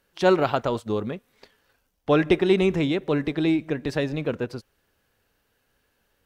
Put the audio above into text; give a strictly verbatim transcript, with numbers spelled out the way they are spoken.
चल रहा था उस दौर में। पॉलिटिकली नहीं थे ये, पॉलिटिकली क्रिटिसाइज नहीं करते थे